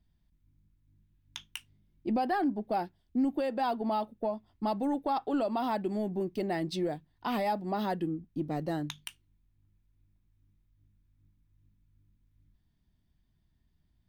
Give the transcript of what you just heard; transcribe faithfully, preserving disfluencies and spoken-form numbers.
Ibadan bụkwa nnukwu ebe agụmakwụkwọ ma bụrụkwa ụlọ mahadum mbụ nke Naịjirịa, aha ya bụ Mahadum Ibadan.